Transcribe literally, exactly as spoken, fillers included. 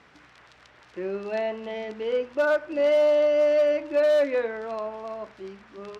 To any big buck nigger, you're all off equal